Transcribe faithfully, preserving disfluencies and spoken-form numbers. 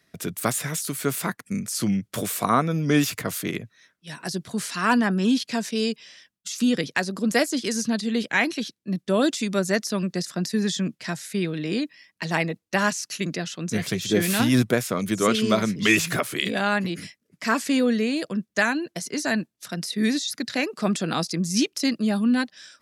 Was hast du für Fakten zum profanen Milchkaffee? Ja, also profaner Milchkaffee, schwierig. Also grundsätzlich ist es natürlich eigentlich eine deutsche Übersetzung des französischen Café au lait. Alleine das klingt ja schon sehr ja, viel schöner. Sehr viel besser und wir Deutschen sehr machen Milchkaffee. Ja, nee. Café au lait und dann, es ist ein französisches Getränk, kommt schon aus dem siebzehnten Jahrhundert